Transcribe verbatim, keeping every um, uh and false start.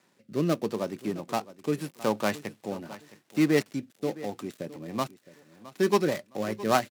どんなことができるのか少しずつ紹介していくコーナー、キューベースティップスをお送りしたいと思います。ということで、お相手は